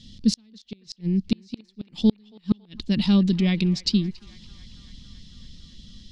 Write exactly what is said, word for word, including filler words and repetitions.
Besides Jason, Theseus went holding the helmet that held the dragon's teeth.